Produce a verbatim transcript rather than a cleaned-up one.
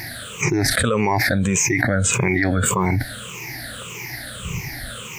Just kill him off in this sequence and you'll be fine.